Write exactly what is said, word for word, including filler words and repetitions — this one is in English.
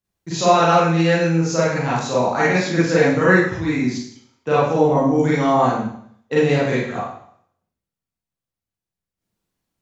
we saw it out in the end in the second half. So I guess you could say I'm very pleased that Fulham are moving on in the F A Cup.